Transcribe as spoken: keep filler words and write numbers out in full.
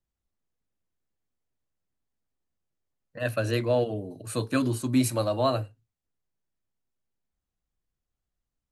É, fazer igual o, o Soteldo subir em cima da bola.